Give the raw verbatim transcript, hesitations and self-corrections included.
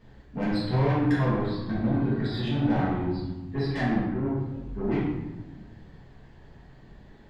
When storing colors and move the precision values, this can improve the width